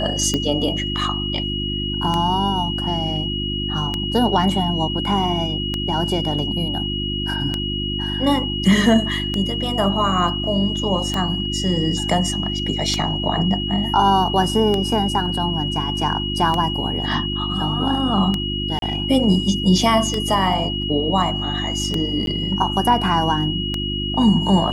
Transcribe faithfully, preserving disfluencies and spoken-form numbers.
呃时间点去跑这样。哦 OK， 好，这完全我不太了解的领域呢。那你这边的话，工作上是跟什么比较相关的？哦，我是线上中文家教，教外国人中文。哦，对，因为你你现在是在国外吗？还是？哦，我在台湾。嗯嗯。